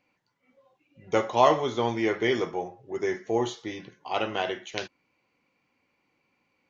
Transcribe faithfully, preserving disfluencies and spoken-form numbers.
The car was only available with a four-speed automatic transmission.